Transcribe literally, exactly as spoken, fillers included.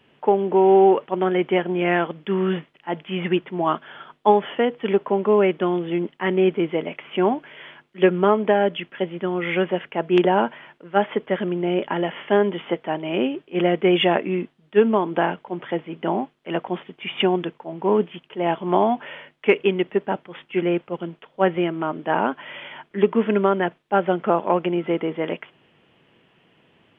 Congo pendant les dernières douze à dix-huit mois. En fait, le Congo est dans une année des élections. Le mandat du président Joseph Kabila va se terminer à la fin de cette année. Il a déjà eu deux mandats comme président et la Constitution du Congo dit clairement qu'il ne peut pas postuler pour un troisième mandat. Le gouvernement n'a pas encore organisé des élections